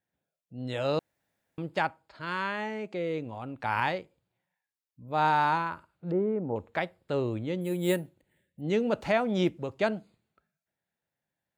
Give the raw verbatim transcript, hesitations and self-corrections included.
Nhớ chặt hai cái ngón cái và đi một cách tự nhiên như nhiên, nhưng mà theo nhịp bước chân.